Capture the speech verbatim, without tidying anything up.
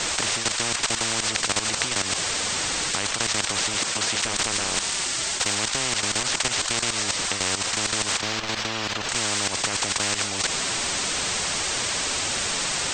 presentam todo mundo de piano. Aí, por exemplo, se você tem um canal, tem muitas músicas que é o fundo do, do, do piano para acompanhar as músicas.